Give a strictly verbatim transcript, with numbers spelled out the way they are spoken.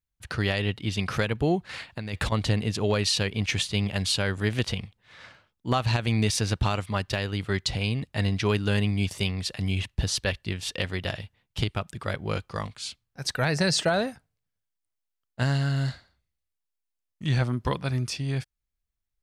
created is incredible, and their content is always so interesting and so riveting. Love having this as a part of my daily routine and enjoy learning new things and new perspectives every day. Keep up the great work, Gronks. That's great. Is that Australia? Uh, you haven't brought that into your